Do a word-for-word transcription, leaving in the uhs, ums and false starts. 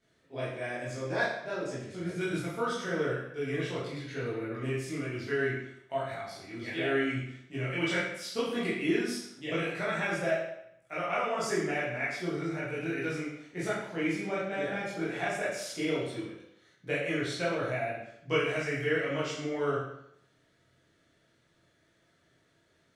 like that, and so that that looks interesting. So because the, the first trailer, the initial teaser trailer, whatever, made it seem like it was very art housey. It was yeah. very, you know, which I still think it is, yeah. but it kind of has that. I don't, I don't want to say Mad Max feel. It doesn't have. It doesn't. It's not crazy like Mad yeah. Max, but it has that scale to it that Interstellar had. But it has a very a much more